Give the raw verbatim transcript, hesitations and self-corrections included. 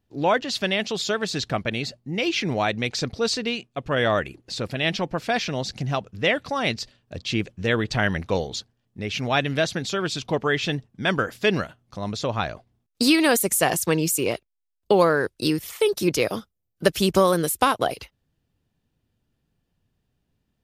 largest financial services companies nationwide make simplicity a priority so financial professionals can help their clients achieve their retirement goals. Nationwide Investment Services Corporation, member FINRA, Columbus, Ohio. You know success when you see it. Or you think you do. The people in the spotlight.